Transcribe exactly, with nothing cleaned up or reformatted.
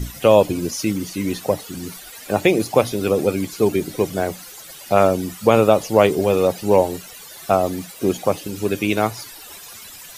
Derby with serious, serious questions. And I think there's questions about whether he'd still be at the club now. Um, whether that's right or whether that's wrong, um, those questions would have been asked.